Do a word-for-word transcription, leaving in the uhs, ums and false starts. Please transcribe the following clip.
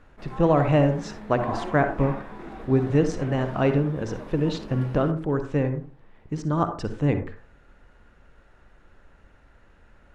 to fill our heads like a scrapbook with this and that item as a finished and done-for thing is not to think.